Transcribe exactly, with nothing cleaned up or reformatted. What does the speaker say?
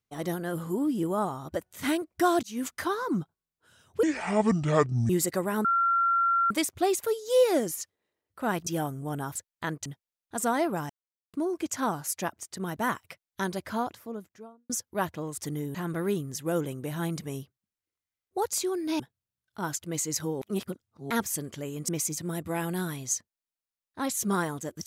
I don't know who you are, but thank God you've come. We haven't had music around this place for years, cried young one-offs, and as I arrived, a small guitar strapped to my back, and a cart full of drums, rattles to new tambourines rolling behind me. What's your name? Asked Missus Hall, absently into Missus my brown eyes. I smiled at the